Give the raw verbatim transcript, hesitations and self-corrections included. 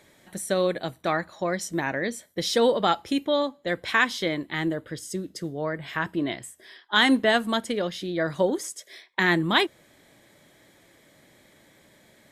Episode of Dark Horse Matters, the show about people, their passion, and their pursuit toward happiness. I'm Bev Matayoshi, your host, and my